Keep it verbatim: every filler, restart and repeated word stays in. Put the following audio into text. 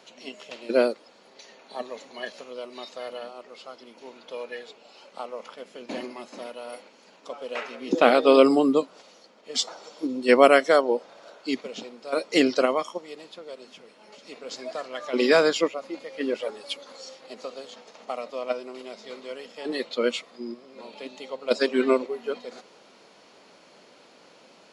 en general, a los maestros de Almazara, a los agricultores, a los jefes de Almazara, cooperativistas, a todo el mundo, es llevar a cabo y presentar el trabajo bien hecho que han hecho ellos y presentar la calidad de esos aceites que ellos han hecho. Entonces, para toda la denominación de origen, esto es un auténtico placer y un orgullo tener.